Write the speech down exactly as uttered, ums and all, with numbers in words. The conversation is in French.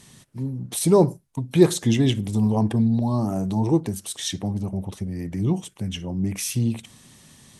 Sinon, au pire, ce que je vais, je vais dans un endroit un peu moins euh, dangereux, peut-être parce que j'ai pas envie de rencontrer des, des ours. Peut-être je vais au Mexique,